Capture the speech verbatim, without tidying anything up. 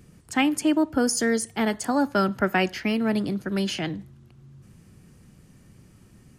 Timetable posters and a telephone provide train running information.